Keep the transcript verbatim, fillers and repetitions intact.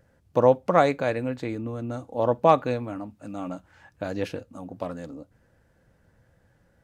പ്രോപ്പറായി കാര്യങ്ങൾ ചെയ്യുന്നു എന്ന് ഉറപ്പാക്കുകയും വേണം എന്നാണ് രാജേഷ് നമുക്ക് പറഞ്ഞു തരുന്നത്.